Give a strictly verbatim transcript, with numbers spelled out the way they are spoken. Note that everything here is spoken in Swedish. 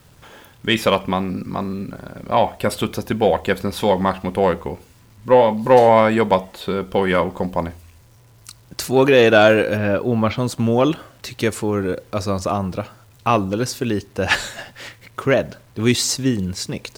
visade att man, man ja, kan studsa tillbaka efter en svag match mot A I K. Bra, bra jobbat Poja och kompani. Två grejer där. eh, Omarssons mål tycker jag får, alltså hans andra, alldeles för lite cred. Det var ju svinsnyggt.